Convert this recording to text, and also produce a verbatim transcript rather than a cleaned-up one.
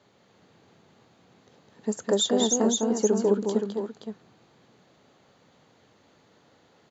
расскажи о санкт петербурге